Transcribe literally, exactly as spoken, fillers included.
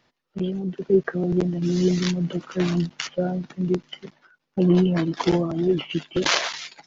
iyi modoka ikaba igenda nk'izindi modoka zisanzwe ndetse umwihariko wayo ifite